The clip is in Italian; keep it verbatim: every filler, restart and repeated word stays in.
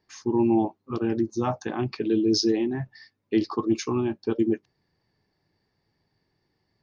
furono realizzate anche le lesene e il cornicione perimetrale.